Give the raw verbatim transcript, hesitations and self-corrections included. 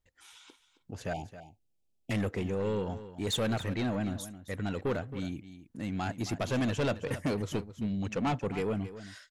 O sea, en lo que yo... Y eso en Argentina, bueno, es, era una locura. Y, y, más, y si pasa en Venezuela, pues, mucho más, porque, bueno,